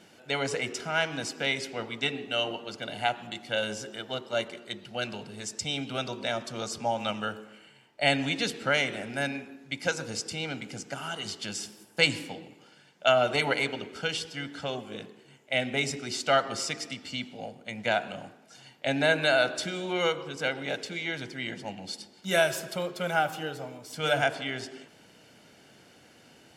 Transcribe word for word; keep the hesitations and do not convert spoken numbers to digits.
There was a time and a space where we didn't know what was going to happen because it looked like it dwindled. His team dwindled down to a small number. And we just prayed. And then because of his team and because God is just faithful, uh, they were able to push through COVID and basically start with sixty people in Gatineau. And then uh, two, uh, is that, we had two years or three years almost? Yes, two, two and a half years almost. Two and a half years.